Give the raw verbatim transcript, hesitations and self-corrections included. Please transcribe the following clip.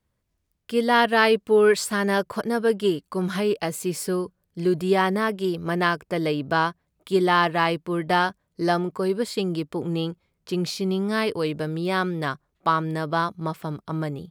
ꯀꯤꯂꯥ ꯔꯥꯏꯄꯨꯔ ꯁꯥꯟꯅ ꯈꯣꯠꯅꯕꯒꯤ ꯀꯨꯝꯍꯩ ꯑꯁꯤꯁꯨ ꯂꯨꯙꯤꯌꯥꯅꯥꯒꯤ ꯃꯅꯥꯛꯇ ꯂꯩꯕ ꯀꯤꯂꯥ ꯔꯥꯏꯄꯨꯔꯗ ꯂꯝꯀꯣꯏꯕꯁꯤꯡꯒꯤ ꯄꯨꯛꯅꯤꯡ ꯆꯤꯡꯁꯤꯟꯅꯤꯡꯉꯥꯏ ꯑꯣꯏꯕ ꯃꯤꯌꯥꯝꯅ ꯄꯥꯝꯅꯕ ꯃꯐꯝ ꯑꯃꯅꯤ꯫